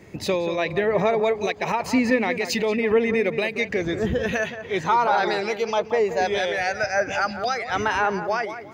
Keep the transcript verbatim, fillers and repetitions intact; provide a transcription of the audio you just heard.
So like there, what, like the hot season, I guess you don't need really need a blanket because it's it's hot out. I mean, look at my face. I mean, I, I, I'm white. I'm I'm white.